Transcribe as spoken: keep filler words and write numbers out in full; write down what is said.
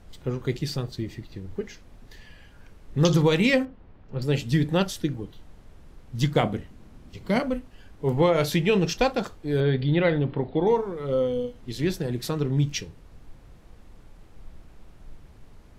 Скажу, какие санкции эффективны. Хочешь? На дворе, значит, девятнадцатый год. Декабрь. Декабрь. В Соединенных Штатах э, генеральный прокурор, э, известный Александр Митчелл.